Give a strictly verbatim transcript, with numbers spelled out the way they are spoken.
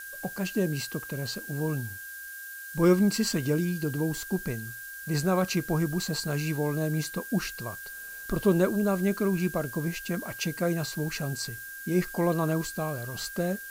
o každé místo, které se uvolní. Bojovníci se dělí do dvou skupin. Vyznavači pohybu se snaží volné místo uštvat, proto neúnavně krouží parkovištěm a čekají na svou šanci. Jejich kolona neustále roste